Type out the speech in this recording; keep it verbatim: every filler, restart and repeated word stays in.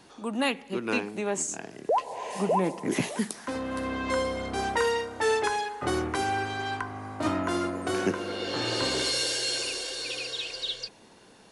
Good night. Hectic दिवस. Good night.